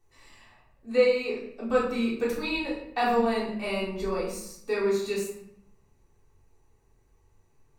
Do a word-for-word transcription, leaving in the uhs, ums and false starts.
They, but the, between Evelyn and Joyce, there was just